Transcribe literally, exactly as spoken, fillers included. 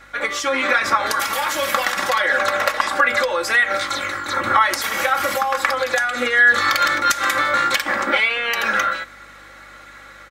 I can show you guys how it works. Watch those balls fire. It's pretty cool, isn't it? Alright, so we've got the balls coming down here. And